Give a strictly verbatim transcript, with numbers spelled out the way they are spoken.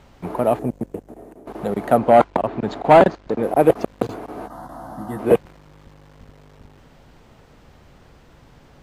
Quite often, you know, we come past, often it's quiet, and at other times you get the